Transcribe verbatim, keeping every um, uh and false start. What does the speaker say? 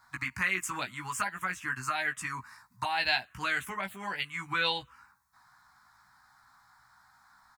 to be paid. So what? You will sacrifice your desire to buy that Polaris four by four, and you will